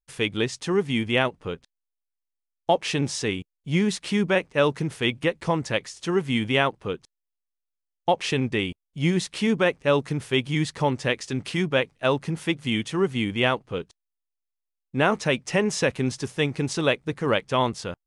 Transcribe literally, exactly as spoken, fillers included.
Figlist to review the output. Option C. Use kubectl-config getContext to review the output. Option D. Use kubectl-config useContext and kubectl-config view to review the output. Now take ten seconds to think and select the correct answer.